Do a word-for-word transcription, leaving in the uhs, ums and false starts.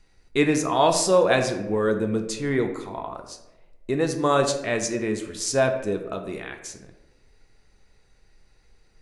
It is also, as it were, the material cause, inasmuch as it is receptive of the accident.